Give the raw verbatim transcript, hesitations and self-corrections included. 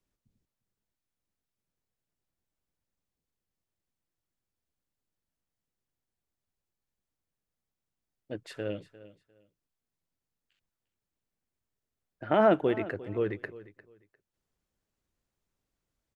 अच्छा। हाँ हाँ, कोई दिक्कत नहीं, कोई दिक्कत नहीं।